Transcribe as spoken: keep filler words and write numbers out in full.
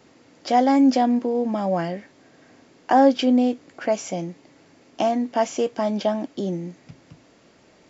Jalan Jambu Mawar, Aljunied Crescent and Pasir Panjang Inn